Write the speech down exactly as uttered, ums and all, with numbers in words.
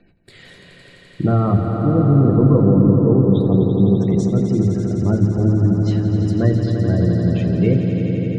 Na uvedenie dobrovoľníkov do stavu klinickej smrti mali použiť zmes najrôznejších liekov,